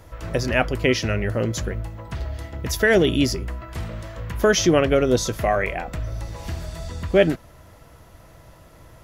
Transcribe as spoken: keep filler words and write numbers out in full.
as an application on your home screen. It's fairly easy. First, you want to go to the Safari app. Go ahead and